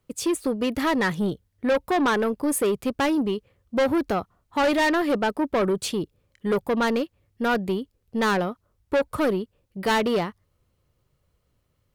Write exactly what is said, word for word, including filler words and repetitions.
କିଛି ସୁବିଧା ନାହିଁ, ଲୋକମାନଙ୍କୁ ସେଇଥିପାଇଁ ବି ବହୁତ ହଇରାଣ ହେବାକୁ ପଡ଼ୁଛି । ଲୋକମାନେ ନଦୀ, ନାଳ, ପୋଖରୀ, ଗାଡ଼ିଆ